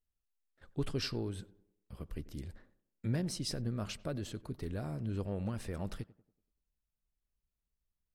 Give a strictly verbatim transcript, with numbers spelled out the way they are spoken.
Autre chose, reprit-il, même si ça ne marche pas de ce côté-là, nous aurons au moins fait entrer